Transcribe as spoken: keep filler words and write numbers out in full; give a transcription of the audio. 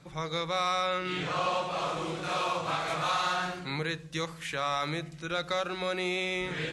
भगवान् मृत्युः शामित्रकर्मणि